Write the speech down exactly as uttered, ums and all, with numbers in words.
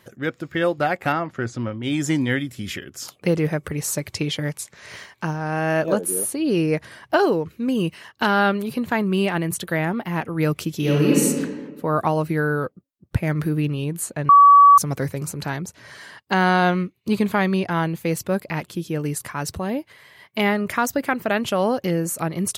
ripped apparel dot com for some amazing nerdy t-shirts. They do have pretty sick t-shirts. Uh, yeah, let's see. Oh, me. Um, you can find me on Instagram at Real Kiki Elise for all of your Pam Poovy needs and some other things sometimes. Um, you can find me on Facebook at Kiki Elise Cosplay. And Cosplay Confidential is on Instagram